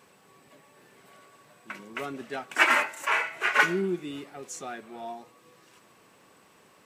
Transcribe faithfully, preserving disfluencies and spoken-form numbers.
And we'll run the duct through the outside wall